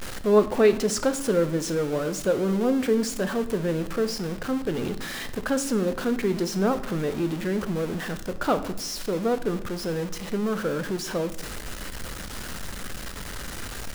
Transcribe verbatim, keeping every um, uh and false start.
And what quite disgusted our visitor was that when one drinks the health of any person in company, the custom of the country does not permit you to drink more than half the cup, which is filled up and presented to him or her whose health